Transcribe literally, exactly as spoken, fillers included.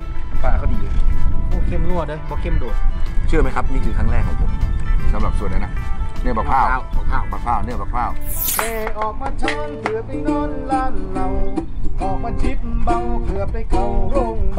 ปลาเขาดีโอ้เข้มนัวเด้อเพราะเข้มโดดเชื่อไหมครับนี่คือครั้งแรกของผมสำหรับส่วนนั้นนะเนื้อบักพร้าวบักพร้าวบักพร้าวเนื้อบักพร้าวแม่ออกมาช้อนเกือบไปนอนล้านเราออกมาชิบเบาเกือบไปเข้าโรง